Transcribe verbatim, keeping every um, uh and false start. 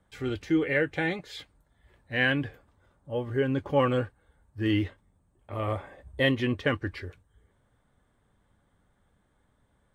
for the two air tanks, and over here in the corner the uh, engine temperature.